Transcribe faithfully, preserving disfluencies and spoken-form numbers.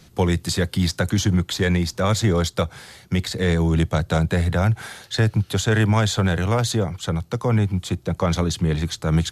poliittisia kiistakysymyksiä niistä asioista, miksi E U ylipäätään tehdään. Se, että nyt jos eri maissa on erilaisia, sanottakoon niitä nyt sitten kansallismielisiksi tai miksi